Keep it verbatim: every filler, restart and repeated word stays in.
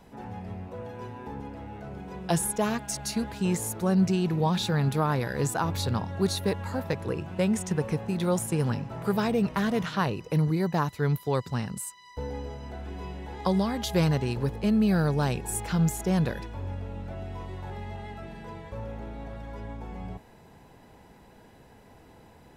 A stacked two-piece Splendide washer and dryer is optional, which fit perfectly thanks to the cathedral ceiling, providing added height in rear bathroom floor plans. A large vanity with in-mirror lights comes standard.